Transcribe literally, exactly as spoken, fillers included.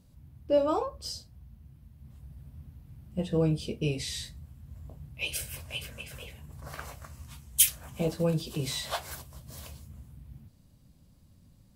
de wand. Het hondje is... Even, even, even, even. Het hondje is...